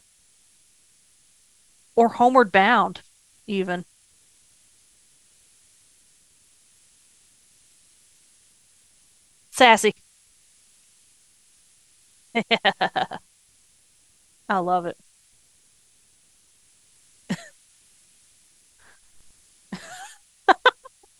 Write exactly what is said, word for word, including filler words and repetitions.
Or Homeward Bound, even. Sassy. I love it.